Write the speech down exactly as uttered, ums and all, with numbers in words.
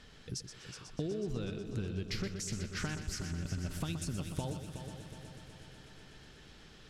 All the, the, the tricks and the traps and the, and the feints and the fault